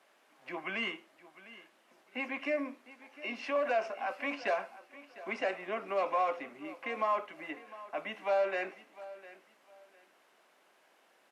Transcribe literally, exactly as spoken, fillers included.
Jubilee, he became, he showed us a picture which I did not know about him. He came out to be a bit violent.